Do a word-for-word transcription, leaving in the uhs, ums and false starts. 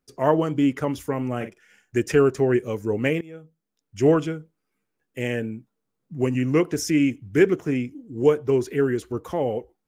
R one B comes from like the territory of Romania, Georgia. And when you look to see biblically what those areas were called,